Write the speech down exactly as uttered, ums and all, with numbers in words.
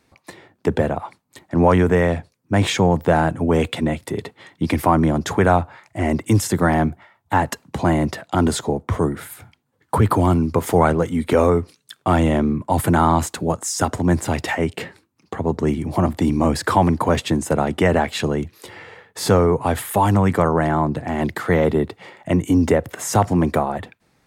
the better. And while you're there, make sure that we're connected. You can find me on Twitter and Instagram at plant underscore proof. Quick one before I let you go. I am often asked what supplements I take. Probably one of the most common questions that I get, actually. So I finally got around and created an in-depth supplement guide.